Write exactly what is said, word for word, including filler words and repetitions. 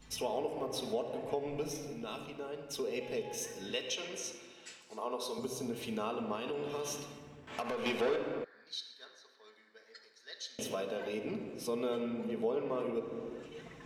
dass du auch noch mal zu Wort gekommen bist im Nachhinein zu Apex Legends und auch noch so ein bisschen eine finale Meinung hast. Aber wir wollen nicht die ganze Folge über Apex Legends weiterreden, sondern wir wollen mal über